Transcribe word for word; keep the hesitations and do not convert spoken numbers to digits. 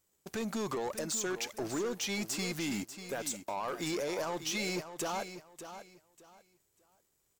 Open Google and search Real G T V. That's R E A L G dot